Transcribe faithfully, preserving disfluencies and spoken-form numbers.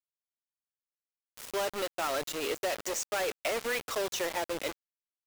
Flood mythology is that despite every culture having a